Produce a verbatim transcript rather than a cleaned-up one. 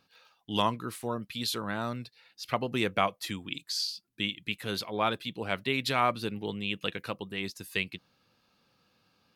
longer form piece around is probably about two weeks be, because a lot of people have day jobs and will need like a couple days to think.